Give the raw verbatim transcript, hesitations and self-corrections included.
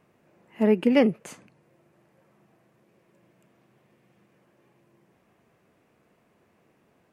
Reglent.